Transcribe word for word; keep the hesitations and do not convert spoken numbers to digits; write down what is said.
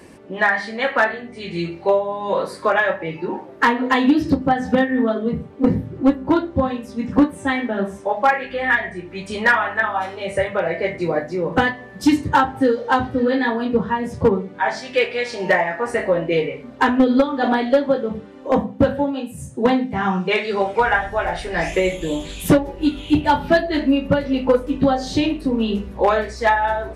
I, I used to pass very well with, with, with good points, with good symbols. But just up to, up to when I went to high school, I'm no longer, my level of, of performance went down. So it, it affected me badly because it was shame to me.